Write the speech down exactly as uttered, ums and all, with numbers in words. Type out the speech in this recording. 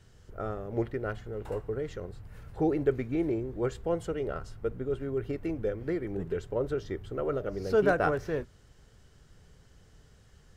uh, multinational corporations who in the beginning were sponsoring us. But because we were hitting them, they removed their sponsorship. So nawalan kami nakita. So that was it.